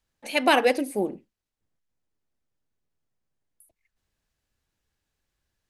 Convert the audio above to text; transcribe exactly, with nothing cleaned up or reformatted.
بتحب عربيات الفول؟